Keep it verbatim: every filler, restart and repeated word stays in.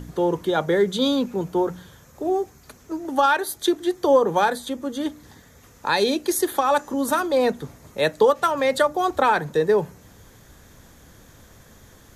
touro que é aberdeen, com touro, com vários tipos de touro, vários tipos de... Aí que se fala cruzamento. É totalmente ao contrário, entendeu?